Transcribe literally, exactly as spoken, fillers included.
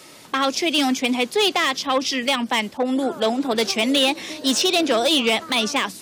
八号确定用全台最大超市量贩通路龙头的全联，以七点九二亿元买下